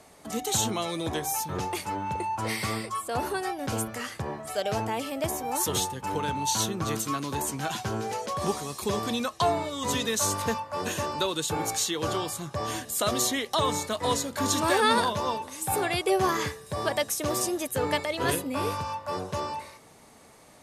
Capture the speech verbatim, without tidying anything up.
出てしまうのです。そうなのですか。それは大変ですわ。そしてこれも真実なのですが、僕はこの国の王子でして。どうでしょう美しいお嬢さん、寂しい王子とお食事でも、まあ、それでは私も真実を語りますね。